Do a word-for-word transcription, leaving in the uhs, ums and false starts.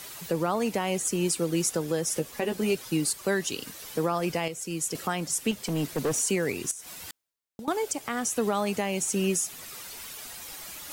The Raleigh Diocese released a list of credibly accused clergy. The Raleigh Diocese declined to speak to me for this series. I wanted to ask the Raleigh Diocese,